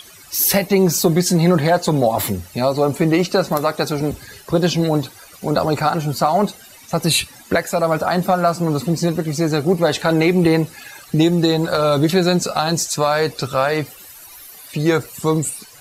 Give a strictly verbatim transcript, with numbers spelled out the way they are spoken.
Settings so ein bisschen hin und her zu morphen. Ja, so empfinde ich das. Man sagt ja zwischen britischem und, und amerikanischem Sound. Das hat sich Blackstar damals einfallen lassen und das funktioniert wirklich sehr, sehr gut, weil ich kann neben den, neben den, äh, wie viel sind es? Eins, zwei, drei, vier, fünf,